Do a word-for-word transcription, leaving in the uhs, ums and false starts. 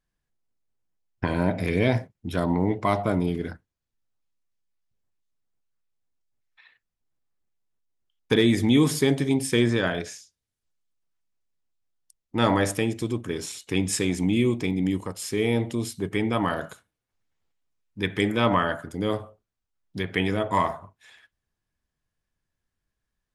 Ah, é, Jamon Pata Negra. Três mil cento e e vinte e seis reais. Não, mas tem de todo o preço. Tem de seis mil, tem de mil e quatrocentos, depende da marca. Depende da marca, entendeu? Depende da. Ó,